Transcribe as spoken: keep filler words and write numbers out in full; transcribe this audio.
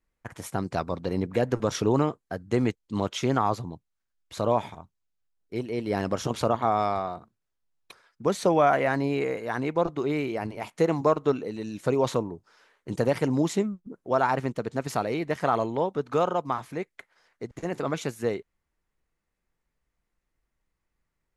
هتستمتع برضه، لان بجد برشلونه قدمت ماتشين عظمه بصراحه. ايه ال- ايه ال- يعني برشلونه بصراحه. بص هو يعني يعني ايه برضه ايه، يعني احترم برضه ال- ال- الفريق وصل له. انت داخل موسم ولا عارف انت بتنافس على ايه، داخل على الله بتجرب مع فليك الدنيا تبقى ماشيه ازاي.